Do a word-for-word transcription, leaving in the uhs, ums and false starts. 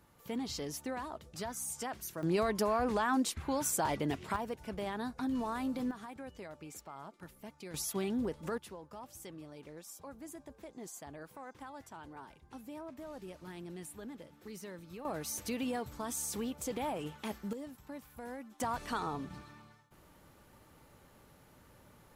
Finishes throughout. Just steps from your door, lounge poolside in a private cabana, unwind in the hydrotherapy spa, perfect your swing with virtual golf simulators, or visit the fitness center for a Peloton ride. Availability at Langham is limited. Reserve your Studio Plus suite today at live preferred dot com.